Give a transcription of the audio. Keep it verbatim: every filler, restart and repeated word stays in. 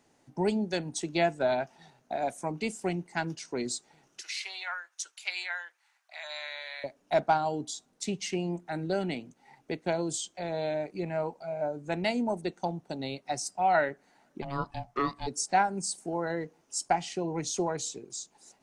bring them together uh, from different countries to share, to care uh, about teaching and learning. Because, uh, you know, uh, the name of the company, S R, you know, it stands for Special Resources.